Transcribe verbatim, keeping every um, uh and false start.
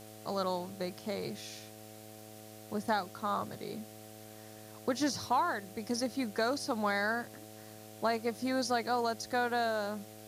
a little vacation without comedy. Which is hard, because if you go somewhere, like if he was like, oh, let's go to